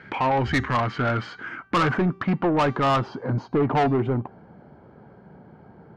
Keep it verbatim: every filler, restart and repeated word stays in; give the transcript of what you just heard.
policy process, but I think people like us and stakeholders and